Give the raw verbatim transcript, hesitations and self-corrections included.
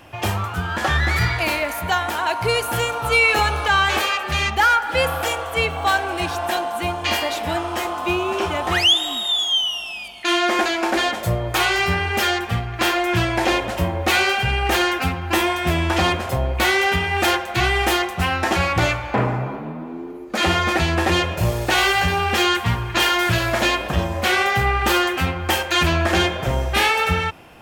Erst da küssen sie und dann, da wissen sie von nichts und sind verschwunden wie der Wind.